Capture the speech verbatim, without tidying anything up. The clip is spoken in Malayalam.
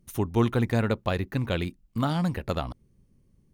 ഫുട്ബോൾ കളിക്കാരുടെ പരുക്കൻ കളി നാണം കെട്ടതാണ്.